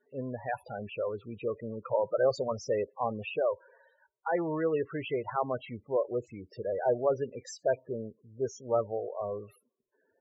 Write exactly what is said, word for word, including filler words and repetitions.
in the halftime show, as we jokingly call it, but I also want to say it on the show. I really appreciate how much you brought with you today. I wasn't expecting this level of